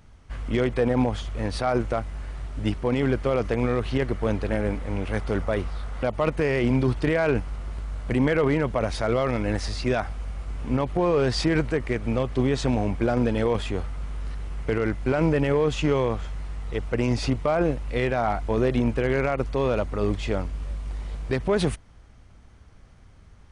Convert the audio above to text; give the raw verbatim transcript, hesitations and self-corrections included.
Y hoy tenemos en Salta disponible toda la tecnología que pueden tener en, en el resto del país. La parte industrial primero vino para salvar una necesidad. No puedo decirte que no tuviésemos un plan de negocios, pero el plan de negocios eh, principal era poder integrar toda la producción. Después se